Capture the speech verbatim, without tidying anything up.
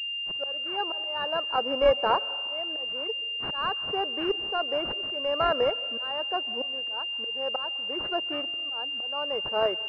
स्वर्गीय मलयालम अभिनेता प्रेम नजीर सात से बीस सँ बेसी सिनेमा में नायकक भूमिका निभेबाक विश्व कीर्तिमान बनौने छथि।